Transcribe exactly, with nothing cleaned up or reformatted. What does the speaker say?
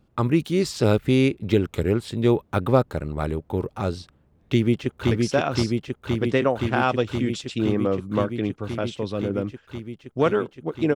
امریکی صحافی جل کیرل سٕنٛدٮ۪و اغوا کرن والٮ۪و کوٚر آز ٹی وی چہِ خبرِ But they don't have a huge team of marketing professionals under them. What are, what, you know,